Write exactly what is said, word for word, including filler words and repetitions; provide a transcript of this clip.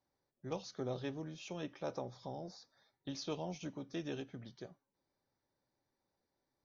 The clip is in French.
Lorsque la Révolution éclate en France, il se range du côté des républicains.